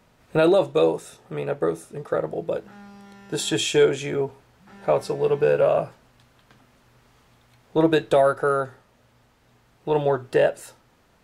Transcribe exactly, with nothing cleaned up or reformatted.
And I love both. I mean, they're both incredible, but this just shows you how it's a little bit, uh, a little bit darker, a little more depth